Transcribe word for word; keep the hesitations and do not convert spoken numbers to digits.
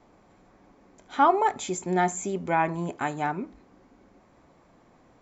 How much IS Nasi Briyani Ayam